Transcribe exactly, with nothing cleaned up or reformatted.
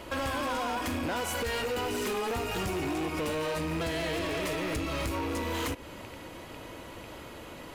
una stella sola tu con me.